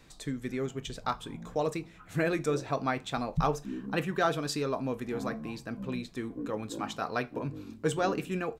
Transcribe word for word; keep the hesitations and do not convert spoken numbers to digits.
two videos, which is absolutely quality. It really does help my channel out. And if you guys want to see a lot more videos like these, then please do go and smash that like button. As well, if you know